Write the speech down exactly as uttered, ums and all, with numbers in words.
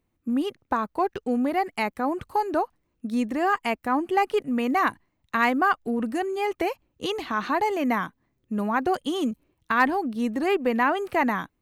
ᱢᱤᱫ ᱯᱟᱠᱚᱴ ᱩᱢᱮᱨᱟᱱ ᱮᱠᱟᱣᱩᱱᱴ ᱠᱷᱚᱱ ᱫᱚ ᱜᱤᱫᱽᱨᱟᱹᱼᱟᱜ ᱮᱠᱟᱣᱩᱱᱴ ᱞᱟᱹᱜᱤᱫ ᱢᱮᱱᱟᱜ ᱟᱭᱢᱟ ᱩᱨᱜᱟᱹᱱ ᱧᱮᱞᱛᱮ ᱤᱧ ᱦᱟᱦᱟᱲᱟ ᱞᱮᱱᱟ ᱾ ᱱᱚᱶᱟ ᱫᱚ ᱤᱧ ᱟᱨᱦᱚᱸ ᱜᱤᱫᱽᱨᱟᱹᱭ ᱵᱮᱱᱟᱣᱤᱧ ᱠᱟᱱᱟ ᱾